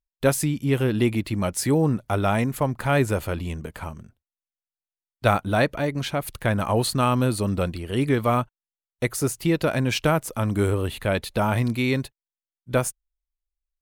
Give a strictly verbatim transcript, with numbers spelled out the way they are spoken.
dass sie ihre Legitimation allein vom Kaiser verliehen bekamen. Da Leibeigenschaft keine Ausnahme, sondern die Regel war, existierte eine Staatsangehörigkeit dahingehend, dass